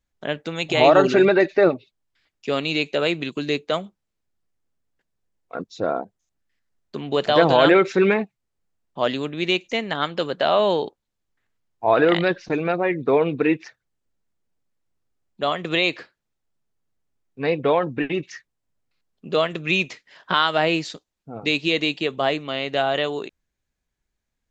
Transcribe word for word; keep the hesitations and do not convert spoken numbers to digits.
मतलब तुम्हें क्या ही हॉरर बोलूं। फिल्में देखते हो? क्यों नहीं देखता भाई, बिल्कुल देखता हूँ। अच्छा। तुम बताओ अच्छा, तो ना। हॉलीवुड फिल्में? हॉलीवुड भी देखते हैं, नाम तो बताओ। हॉलीवुड में एक फिल्म है भाई, डोंट ब्रीथ। Don't break. नहीं, डोंट ब्रीथ। Don't breathe. हाँ भाई सु- हाँ। देखिए देखिए भाई, मजेदार है वो।